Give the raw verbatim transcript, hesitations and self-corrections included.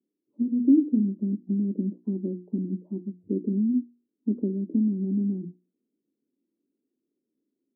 همگان که میگن اومدیم ثواب کنیم ثواب بدیم حکایت مامان من.